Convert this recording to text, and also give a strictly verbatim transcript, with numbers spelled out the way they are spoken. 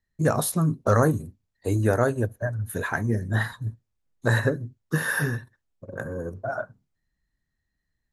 هي اصلا ري، هي ري فعلا في الحقيقه. آه،